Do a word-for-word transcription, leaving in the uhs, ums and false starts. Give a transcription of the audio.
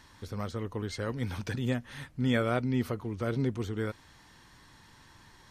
Aquesta marxa al Coliseum i no tenia ni edat, ni facultats, ni possibilitat.